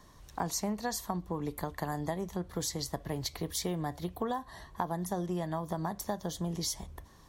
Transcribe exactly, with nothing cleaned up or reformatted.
Els centres fan públic el calendari del procés de preinscripció i matrícula abans del dia nou de maig de dos mil disset.